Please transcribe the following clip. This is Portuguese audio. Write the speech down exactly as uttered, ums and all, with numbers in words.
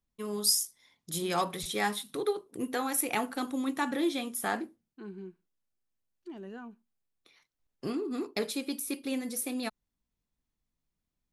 de obras de arte, tudo. Então, assim, é um campo muito abrangente, sabe? Uhum. É legal. Uhum. Eu tive disciplina de semiótica